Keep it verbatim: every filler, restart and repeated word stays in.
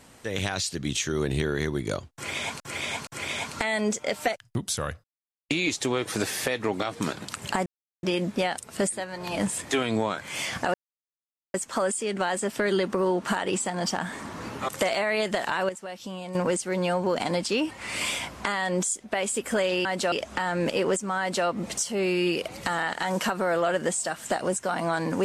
It has to be true, and here, here we go. And effect. Oops, sorry. You used to work for the federal government. I did, yeah, for seven years. Doing what? I was policy advisor for a Liberal Party senator. The area that I was working in was renewable energy, and basically my job, um, it was my job to uh, uncover a lot of the stuff that was going on with